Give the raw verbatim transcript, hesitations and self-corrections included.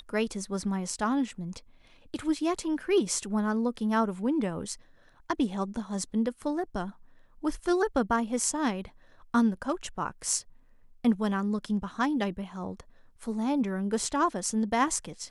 Great as was my astonishment, it was yet increased when, on looking out of windows, I beheld the husband of Philippa, with Philippa by his side, on the coach-box, and when on looking behind I beheld Philander and Gustavus in the basket.